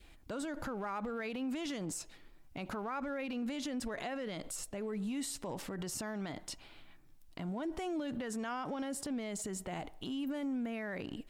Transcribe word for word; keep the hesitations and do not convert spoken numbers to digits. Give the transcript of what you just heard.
Those are corroborating visions. And corroborating visions were evidence. They were useful for discernment. And one thing Luke does not want us to miss is that even Mary,